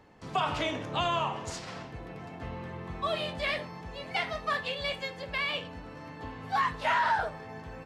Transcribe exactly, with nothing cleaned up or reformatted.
Fucking art! All you do, you never fucking listen to me! Fuck you!